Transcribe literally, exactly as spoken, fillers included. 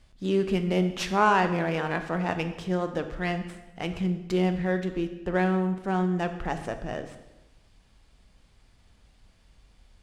You can then try Mariana for having killed the prince and condemn her to be thrown from the precipice.